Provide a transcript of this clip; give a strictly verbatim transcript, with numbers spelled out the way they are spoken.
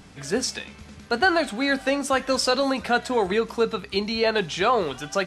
existing. But then there's weird things like they'll suddenly cut to a real clip of Indiana Jones. It's like